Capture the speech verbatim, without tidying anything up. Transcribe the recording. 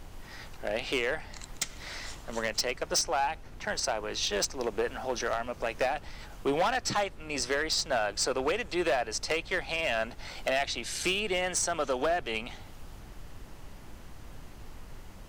right here. And we're going to take up the slack, turn sideways just a little bit and hold your arm up like that. We want to tighten these very snug. So the way to do that is take your hand and actually feed in some of the webbing